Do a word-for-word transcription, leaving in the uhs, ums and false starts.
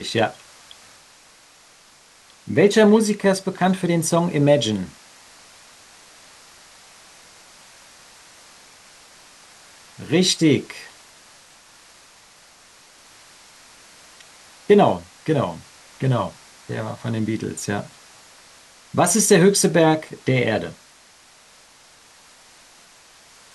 Ja. Welcher Musiker ist bekannt für den Song Imagine? Richtig. Genau, genau, genau. Der war von den Beatles, ja. Was ist der höchste Berg der Erde?